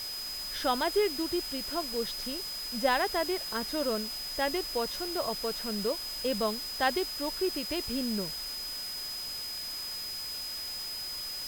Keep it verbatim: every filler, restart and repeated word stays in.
সমাজের দুটি পৃথক গোষ্ঠী যারা তাদের আচরণ, তাদের পছন্দ অপছন্দ এবং তাদের প্রকৃতিতে ভিন্ন।